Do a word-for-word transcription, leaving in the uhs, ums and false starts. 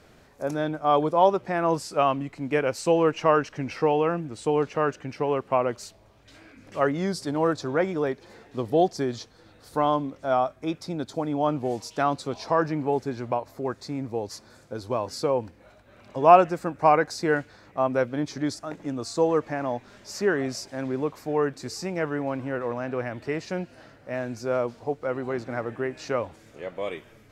And then uh, with all the panels, um, you can get a solar charge controller. The solar charge controller products are used in order to regulate the voltage from uh, eighteen to twenty-one volts down to a charging voltage of about fourteen volts as well. So a lot of different products here um, that have been introduced in the solar panel series, and we look forward to seeing everyone here at Orlando Hamcation, and uh, hope everybody's going to have a great show. Yeah, buddy.